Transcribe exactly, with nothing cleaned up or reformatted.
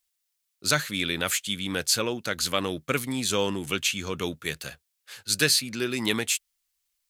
Za chvíli navštívíme celou takzvanou první zónu vlčího doupěte. Zde sídlili němečtí